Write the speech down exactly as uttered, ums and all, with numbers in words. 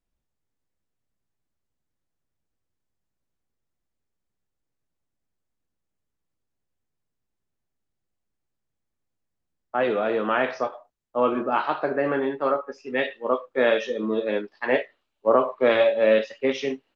ايوه ايوه معاك صح. هو بيبقى حاطك دايما ان انت وراك تسليمات، وراك آه، ش- م- آه، امتحانات، وراك آه، آه، سكاشن،